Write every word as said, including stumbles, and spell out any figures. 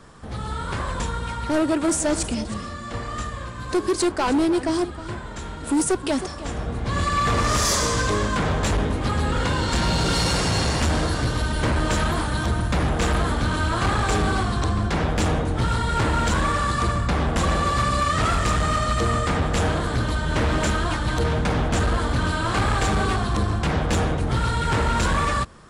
और अगर वो सच कह रहा है तो फिर जो काम्या ने कहा वो सब क्या था?